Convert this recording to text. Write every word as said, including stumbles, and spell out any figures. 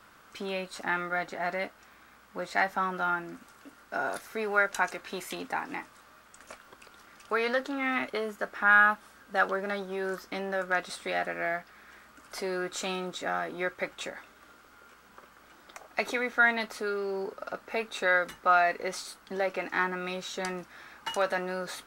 P H M Regedit, which I found on uh, freeware pocket P C dot net. What you're looking at is the path that we're going to use in the registry editor to change uh, your picture. I keep referring it to a picture, but it's like an animation for the new